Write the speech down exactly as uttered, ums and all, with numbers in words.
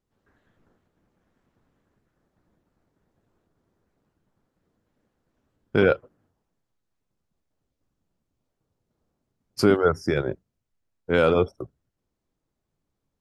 Ja, zu investieren. Ja, das stimmt.